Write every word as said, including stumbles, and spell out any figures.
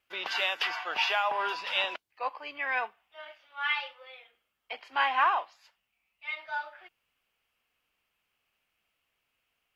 Be chances for showers and... Go clean your room. No, it's my room. It's my house. And go clean...